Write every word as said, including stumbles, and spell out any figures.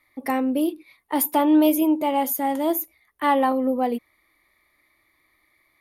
En canvi, estan més interessades a la globalització.